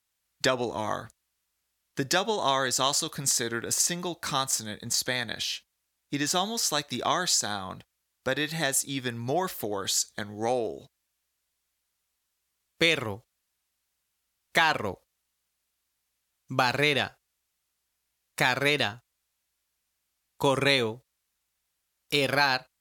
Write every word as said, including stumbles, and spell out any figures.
double R. The double R is also considered a single consonant in Spanish. It is almost like the R sound, but it has even more force and roll. Perro, carro, barrera, carrera, correo, errar,